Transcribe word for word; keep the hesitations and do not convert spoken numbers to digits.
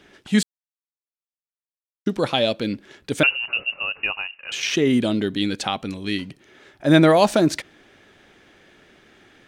Houston super high up in defense, shade under being the top in the league. And then their offense